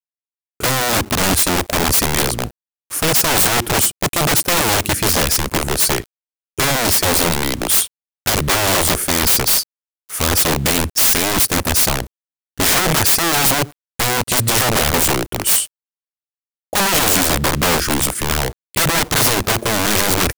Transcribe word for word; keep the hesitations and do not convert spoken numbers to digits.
Treine para ser com si mesmo. Faça aos outros o que gostaria que fizessem por você. Ame seus inimigos. Perdoe as ofensas. Faça o bem sem ostentação. Julgue a si mesmo antes de julgar os outros. Quando Jesus abordou o juízo final, ele o apresentou com anjos